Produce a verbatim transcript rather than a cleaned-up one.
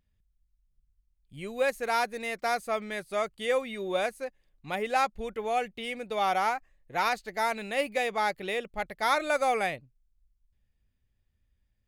US राजनेतासभमेसँ केओ US महिला football team द्वारा राष्ट्रगान नहि गयबाक लेल फटकार लगौलनि।